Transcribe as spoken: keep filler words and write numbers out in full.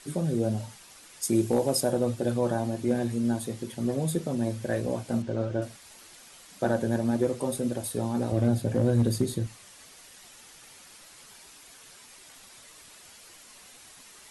Muy buenas. Si puedo pasar dos, tres horas metido en el gimnasio escuchando música, me distraigo bastante, la verdad, para tener mayor concentración a la hora de hacer los ejercicios.